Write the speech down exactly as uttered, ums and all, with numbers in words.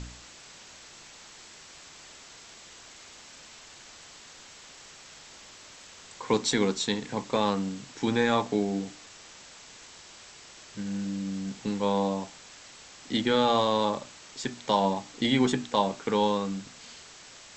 그렇지, 그렇지. 약간 분해하고, 음, 뭔가 이겨야 싶다, 이기고 싶다, 그런